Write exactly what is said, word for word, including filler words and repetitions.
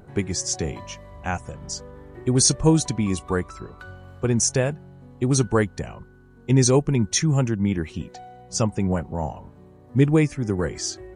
biggest stage, Athens. It was supposed to be his breakthrough, but instead, it was a breakdown. In his opening two hundred meter heat, something went wrong. Midway through the race,